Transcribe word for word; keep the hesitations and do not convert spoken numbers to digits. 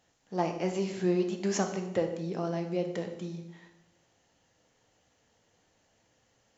like as if we already do something dirty or like we are dirty